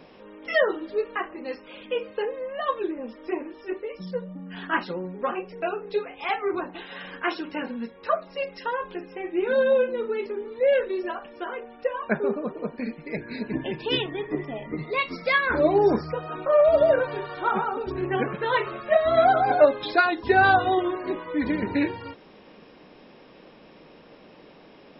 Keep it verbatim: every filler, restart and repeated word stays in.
filled with happiness. It's the loveliest sensation. I shall write home to everyone. I shall tell them the topsy-turvy said the only way to live is upside down. It is, isn't it? Let's dance. Oh, all of the town is upside down. Upside down.